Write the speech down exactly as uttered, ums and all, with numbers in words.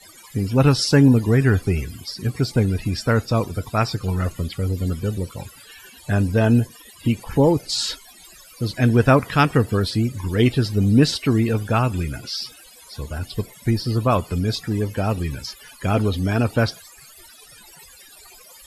means let us sing the greater themes. Interesting that he starts out with a classical reference rather than a biblical. And then he quotes, says, and without controversy, great is the mystery of godliness. So that's what the piece is about, the mystery of godliness. God was manifest